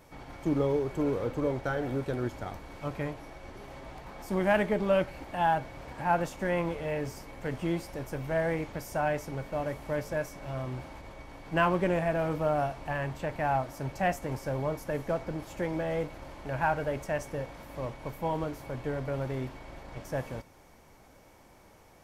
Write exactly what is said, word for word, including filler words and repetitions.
too low, too uh, too long time, you can restart. Okay. So we've had a good look at how the string is produced. It's a very precise and methodic process. Um, now we're going to head over and check out some testing. So once they've got the string made, you know, how do they test it for performance, for durability, et cetera.